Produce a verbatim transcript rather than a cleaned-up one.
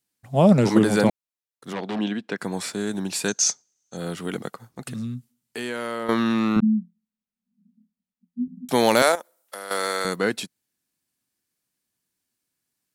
Ouais, on a joué longtemps. Genre deux mille huit, t'as commencé, deux mille sept, euh, jouer là-bas, quoi. Ok. Mm-hmm. Et euh, à ce moment-là, euh, bah ouais, tu